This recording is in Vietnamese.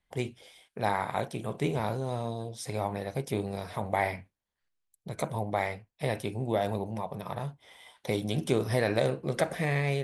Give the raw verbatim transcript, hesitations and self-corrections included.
Đi, là ở trường nổi tiếng ở, ơ, Sài Gòn này là cái trường, ờ, Hồng Bàng, là cấp Hồng Bàng, hay là trường Nguyễn Huệ ngoài quận một này nọ đó. Thì những trường hay là lên lên cấp hai